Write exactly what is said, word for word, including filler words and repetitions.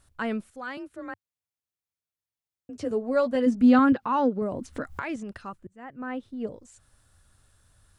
I am flying for my to the world that is beyond all worlds, for Eisenkopf is at my heels.